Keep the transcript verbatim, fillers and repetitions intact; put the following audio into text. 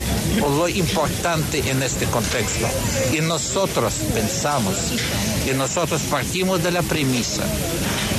o lo importante en este contexto. Y nosotros pensamos, y nosotros partimos de la premisa